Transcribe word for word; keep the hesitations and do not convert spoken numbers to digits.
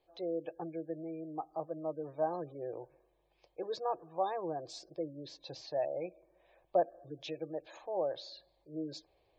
under the name of another value. It was not violence, they used to say, but legitimate force used